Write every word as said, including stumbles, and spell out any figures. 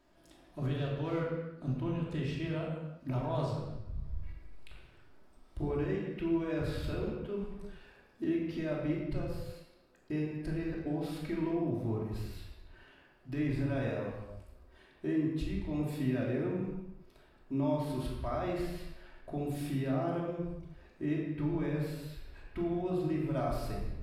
ao vereador Antônio Teixeira da Rosa. Porém, tu és santo e que habitas entre os que louvores de Israel. Em ti confiarão, nossos pais confiaram, e tu és, tu os livraste.